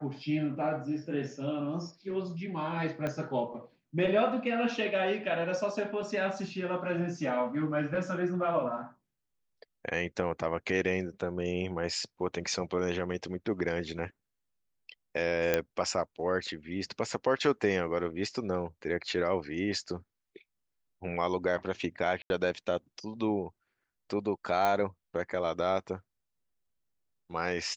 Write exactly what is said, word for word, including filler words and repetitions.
curtindo, tá desestressando, ansioso demais para essa Copa. Melhor do que ela chegar aí, cara, era só se eu fosse assistir ela presencial, viu? Mas dessa vez não vai rolar. É, então, eu tava querendo também, mas, pô, tem que ser um planejamento muito grande, né? É, passaporte, visto. Passaporte eu tenho, agora o visto não. Teria que tirar o visto, arrumar lugar pra ficar, que já deve estar tudo, tudo caro pra aquela data. Mas